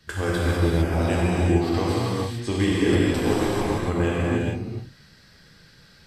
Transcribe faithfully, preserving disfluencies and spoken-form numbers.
Heute mit Mineralien und Rohstoffen sowie Elektronikkomponenten